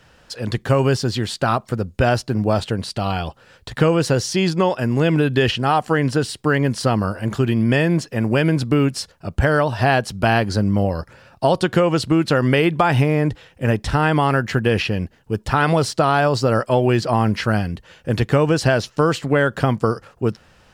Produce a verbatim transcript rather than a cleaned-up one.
and Tecovas is your stop for the best in Western style. Tecovas has seasonal and limited edition offerings this spring and summer, including men's and women's boots, apparel, hats, bags, and more. All Tecovas boots are made by hand in a time-honored tradition with timeless styles that are always on trend. And Tecovas has first wear comfort with